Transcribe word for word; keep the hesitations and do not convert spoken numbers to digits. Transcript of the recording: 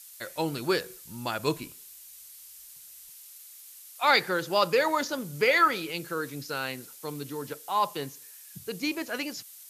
only with MyBookie. All right, Curtis, while there were some very encouraging signs from the Georgia offense, the defense, I think it's